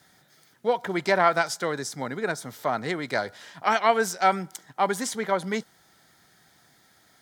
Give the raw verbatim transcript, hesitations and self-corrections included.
What can we get out of that story this morning? We're going to have some fun. Here we go. I, I was, um, I was this week. I was meeting.